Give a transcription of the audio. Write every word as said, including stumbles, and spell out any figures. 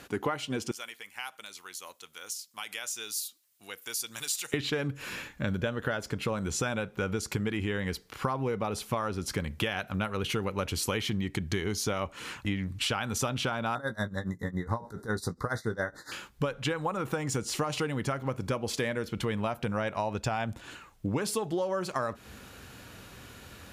The question is, does anything happen as a result of this? My guess is with this administration and the Democrats controlling the Senate, uh, this committee hearing is probably about as far as it's going to get. I'm not really sure what legislation you could do. So you shine the sunshine on it and, and, and you hope that there's some pressure there. But Jim, one of the things that's frustrating, we talk about the double standards between left and right all the time. Whistleblowers are a